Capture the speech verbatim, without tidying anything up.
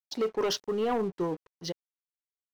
li corresponia un tub, ja